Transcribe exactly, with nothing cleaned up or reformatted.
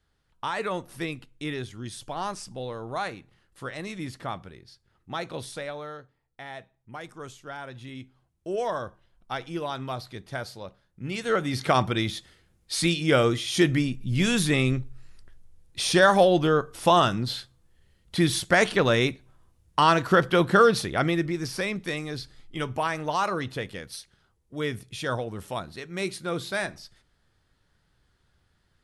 I don't think it is responsible or right for any of these companies, Michael Saylor at MicroStrategy or uh, Elon Musk at Tesla, neither of these companies' C E Os should be using shareholder funds to speculate on a cryptocurrency. I mean, it'd be the same thing as, you know, buying lottery tickets with shareholder funds. It makes no sense.